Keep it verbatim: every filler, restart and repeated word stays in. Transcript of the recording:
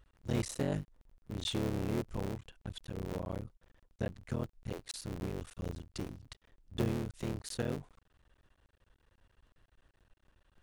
Lisa resumed Newport after a while, that God takes the will for the deed. Do you think so?